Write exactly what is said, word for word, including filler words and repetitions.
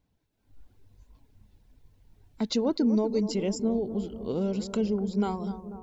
а чего ты много интересного расскажи узнала